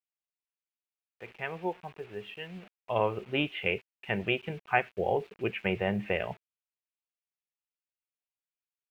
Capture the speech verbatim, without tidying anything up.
The chemical composition of leachate can weaken pipe walls, which may then fail.